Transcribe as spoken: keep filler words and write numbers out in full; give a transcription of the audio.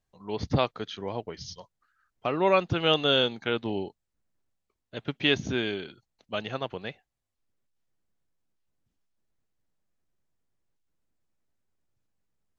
로스트아크 주로 하고 있어. 발로란트면은 그래도 에프피에스 많이 하나 보네?